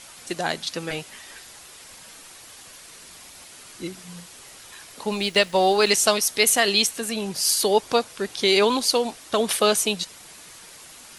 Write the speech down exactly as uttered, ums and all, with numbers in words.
cidade também. E comida é boa, eles são especialistas em sopa, porque eu não sou tão fã assim de